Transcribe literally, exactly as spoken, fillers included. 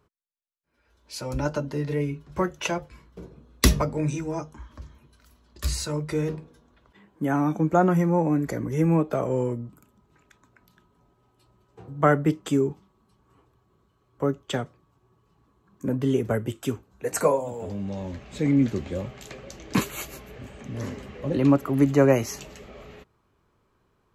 So natad dire pork chop, bagong hiwa. It's so good. Yang akong plano himuon kay maghimo ta og barbecue pork chop na dili barbecue. Let's go. Limot ko video guys.